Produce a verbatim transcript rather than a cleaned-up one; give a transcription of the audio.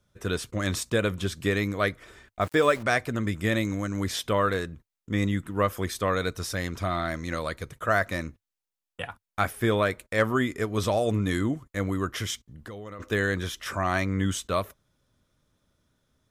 to this point instead of just getting like, I feel like back in the beginning when we started, me and you roughly started at the same time, you know, like at the Kraken. Yeah. I feel like every, it was all new and we were just going up there and just trying new stuff.